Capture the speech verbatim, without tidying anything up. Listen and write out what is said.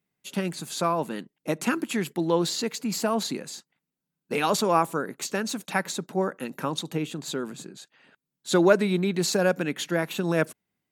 tanks of solvent at temperatures below sixty Celsius. They also offer extensive tech support and consultation services. So whether you need to set up an extraction lab